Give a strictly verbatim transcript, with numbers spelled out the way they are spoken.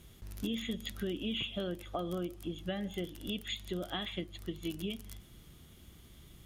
Ихьӡқәа ишәҳәалак ҟалоит, избанзар, иԥшӡоу ахьӡқәа зегьы